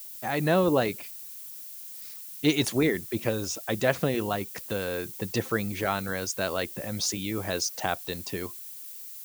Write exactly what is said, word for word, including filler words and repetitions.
I know, like, it, it's weird because I definitely like the the differing genres that like the M C U has tapped into.